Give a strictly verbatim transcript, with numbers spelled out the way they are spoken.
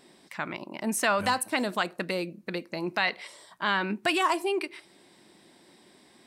coming. And so yeah. that's kind of like the big, the big thing. But, um, but yeah, I think